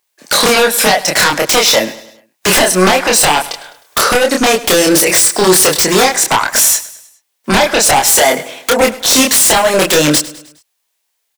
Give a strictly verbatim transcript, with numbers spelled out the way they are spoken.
clear threat to competition because Microsoft could make games exclusive to the Xbox. Microsoft said it would keep selling the games